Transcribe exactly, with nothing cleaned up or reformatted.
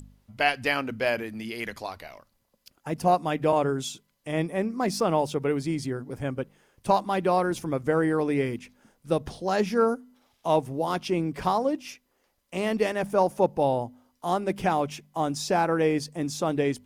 bat down to bed in the eight o'clock hour. I taught my daughters, and, and my son also, but it was easier with him, but taught my daughters from a very early age the pleasure of watching college and N F L football on the couch on Saturdays and Sundays